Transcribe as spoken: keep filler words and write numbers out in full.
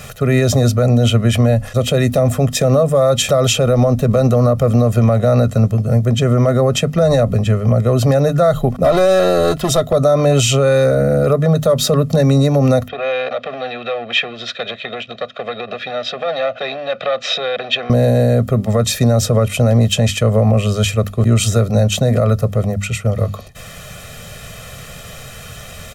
który jest niezbędny, żebyśmy zaczęli tam funkcjonować. Dalsze remonty będą na pewno wymagane. Ten budynek będzie wymagał ocieplenia, będzie wymagał zmiany dachu. Ale tu zakładamy, że robimy to absolutne minimum, na które na pewno nie udałoby się uzyskać jakiegoś dodatkowego dofinansowania. Te inne prace będziemy próbować sfinansować przynajmniej częściowo, może ze środków już zewnętrznych, ale to pewnie w przyszłym roku.